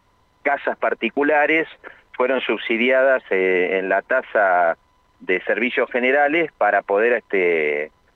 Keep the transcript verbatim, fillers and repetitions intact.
casas particulares fueron subsidiadas eh, en la tasa de servicios generales para poder este,